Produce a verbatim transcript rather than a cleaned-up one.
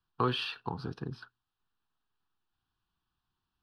Oxe, com certeza.